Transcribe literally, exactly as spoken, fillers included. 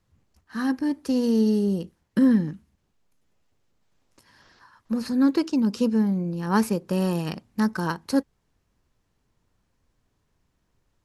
ハーブティー、うん。もうその時の気分に合わせて、なんかちょっと、